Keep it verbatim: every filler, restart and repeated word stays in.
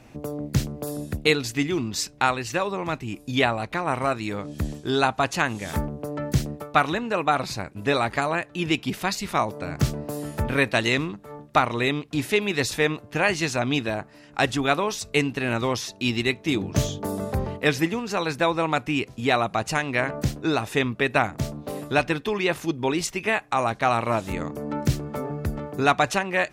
Els dilluns a les deu del matí i a la Cala Ràdio, La Patxanga. Parlem del Barça, de la Cala i de qui faci falta. Retallem, parlem i fem i desfem trajes a mida a jugadors, entrenadors i directius. Els dilluns a les deu del matí i a La Patxanga la fem petar. La tertúlia futbolística a la Cala Ràdio. La Patxanga